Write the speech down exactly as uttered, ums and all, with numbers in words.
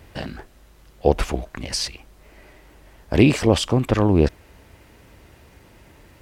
Odfúkne si. Rýchlo skontroluje